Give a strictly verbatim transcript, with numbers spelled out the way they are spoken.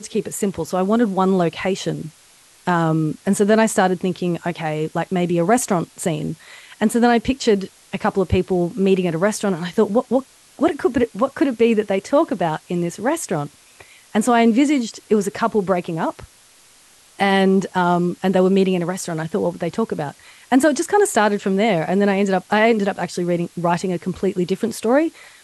keep it simple. So I wanted one location. Um, and so then I started thinking, okay, like maybe a restaurant scene. And so then I pictured a couple of people meeting at a restaurant, and I thought, what what what it could what could it be that they talk about in this restaurant? And so I envisaged it was a couple breaking up, and um, and they were meeting in a restaurant. I thought, what would they talk about? And so it just kind of started from there. And then I ended up I ended up actually reading writing a completely different story,